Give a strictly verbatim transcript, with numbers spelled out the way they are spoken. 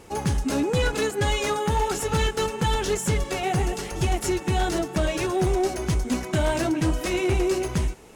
Но не признаюсь в этом даже себе. Я тебя напою нектаром любви.